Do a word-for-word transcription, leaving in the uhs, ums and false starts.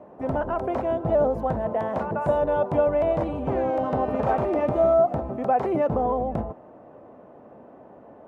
My African girls wanna dance. Turn up your radio. Everybody here go, everybody here go.